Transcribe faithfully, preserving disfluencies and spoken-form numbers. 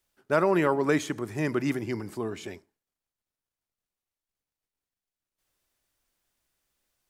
Not only our relationship with him, but even human flourishing.